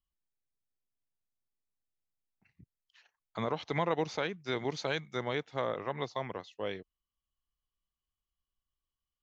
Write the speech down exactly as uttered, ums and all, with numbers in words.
انا رحت مره بورسعيد. بورسعيد ميتها الرمله سمراء شويه.